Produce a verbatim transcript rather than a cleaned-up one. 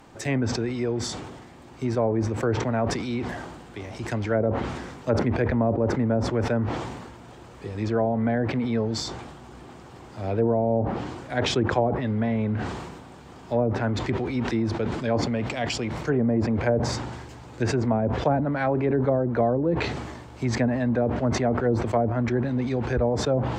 Same as to the eels. He's always the first one out to eat. But yeah, he comes right up, lets me pick him up, lets me mess with him. But yeah, these are all American eels. Uh, they were all actually caught in Maine. A lot of times people eat these, but they also make actually pretty amazing pets. This is my platinum alligator gar, Garlic. He's going to end up, once he outgrows the five hundred, in the eel pit also.